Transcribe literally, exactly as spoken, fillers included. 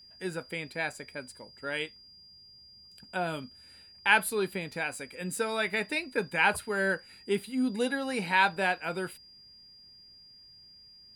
is a fantastic head sculpt, right? Um, absolutely fantastic. And so, like, I think that that's where, if you literally have that other